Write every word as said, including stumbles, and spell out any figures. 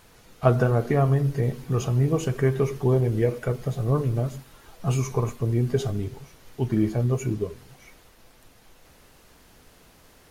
Alternativamente, los amigos secretos pueden enviar cartas anónimas a sus correspondientes amigos, utilizando seudónimos.